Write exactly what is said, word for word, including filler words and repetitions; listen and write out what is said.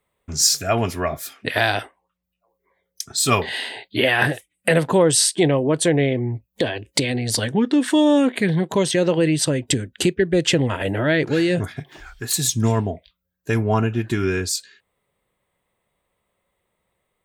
That one's rough. Yeah. So. Yeah. And of course, you know, what's her name? Uh, Danny's like, what the fuck? And of course, the other lady's like, dude, keep your bitch in line. All right, will you? This is normal. They wanted to do this.